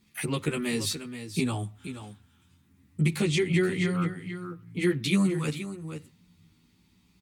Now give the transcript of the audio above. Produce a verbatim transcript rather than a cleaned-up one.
I look at them as, look at them as you know, you know, because you're you're you're you're you're dealing with dealing with